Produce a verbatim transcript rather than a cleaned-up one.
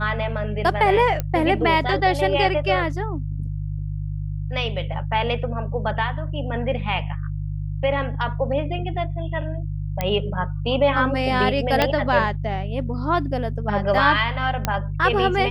भगवान है, मंदिर तो पहले पहले मैं तो दर्शन करके आ जाऊं। नहीं बेटा, पहले तुम हमको बता दो कि मंदिर है कहाँ, फिर हम आपको भेज देंगे दर्शन करने। भाई भक्ति में हम यार ये गलत बात है, ये बहुत गलत बात है। भगवान और भक्ति के बीच में